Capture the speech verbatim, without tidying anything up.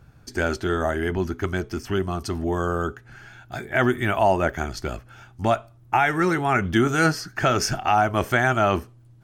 tester? Are you able to commit to three months of work? Every, you know, all that kind of stuff. But I really want to do this because I'm a fan of